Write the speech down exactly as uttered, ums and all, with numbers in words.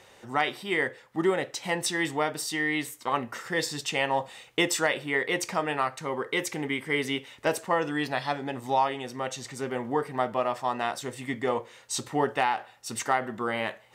Right here, we're doing a ten series web series on Chris's channel. It's right here. It's coming in October. It's going to be crazy. That's part of the reason I haven't been vlogging as much is because I've been working my butt off on that. So if you could go support that, subscribe to Brant.